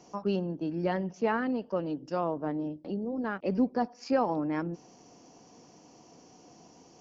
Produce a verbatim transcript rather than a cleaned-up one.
quindi gli anziani con i giovani, in una educazione